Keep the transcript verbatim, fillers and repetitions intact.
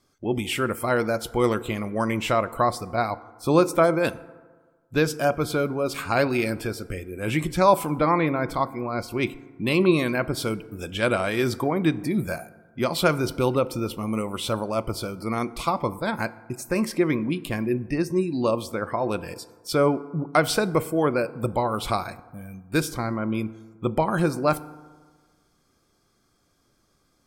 We'll be sure to fire that spoiler cannon warning shot across the bow, so let's dive in. This episode was highly anticipated. As you can tell from Donnie and I talking last week, naming an episode The Jedi is going to do that. You also have this build up to this moment over several episodes, and on top of that, it's Thanksgiving weekend and Disney loves their holidays. So I've said before that the bar is high, and this time I mean the bar has left